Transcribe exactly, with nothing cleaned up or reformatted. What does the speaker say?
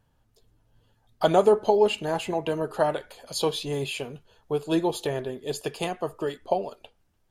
Another Polish national democratic association with legal standing is the Camp of Great Poland.